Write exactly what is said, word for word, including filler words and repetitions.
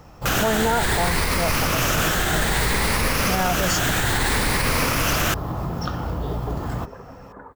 We're not going to do it on the same time. Now this